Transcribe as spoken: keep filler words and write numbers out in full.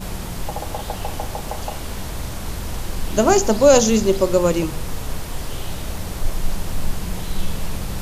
Давай с тобой о жизни поговорим.